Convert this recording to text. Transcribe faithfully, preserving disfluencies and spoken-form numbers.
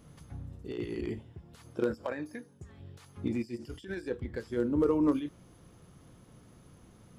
eh, transparente y dice instrucciones de aplicación. Número uno,